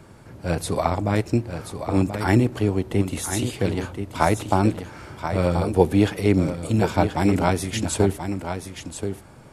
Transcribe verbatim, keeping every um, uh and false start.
äh, zu arbeiten. Äh, zu arbeiten. Und eine Priorität ist sicherlich Breitband, äh, wo wir eben innerhalb einunddreißig zwölf